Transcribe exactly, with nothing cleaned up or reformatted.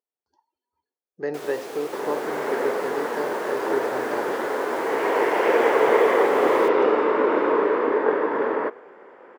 Ben presto scoprono che questa vita è il suo vantaggio.